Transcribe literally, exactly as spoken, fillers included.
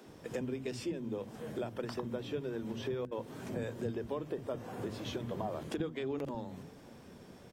enriqueciendo las presentaciones del Museo eh, del Deporte, esta decisión tomada. Creo que uno